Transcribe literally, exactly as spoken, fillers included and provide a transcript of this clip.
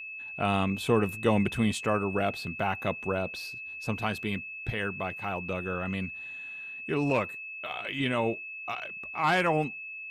um, sort of going between starter reps and backup reps, sometimes being paired by Kyle Dugger. I mean, look, uh, you know, I, I don't